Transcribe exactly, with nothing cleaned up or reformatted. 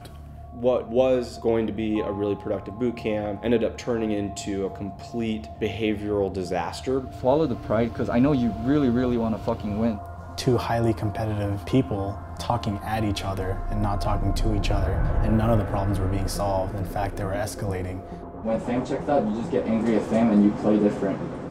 What was going to be a really productive boot camp ended up turning into a complete behavioral disaster. Swallow the pride, because I know you really, really want to fucking win. Two highly competitive people talking at each other and not talking to each other, and none of the problems were being solved. In fact, they were escalating. When fame checks out, you just get angry at fame and you play different.